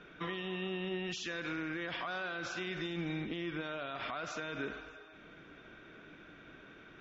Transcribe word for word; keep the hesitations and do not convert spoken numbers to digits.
من شر حاسد إذا حسد